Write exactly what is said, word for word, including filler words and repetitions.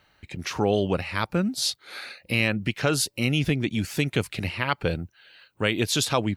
control what happens. And because anything that you think of can happen, right? It's just how we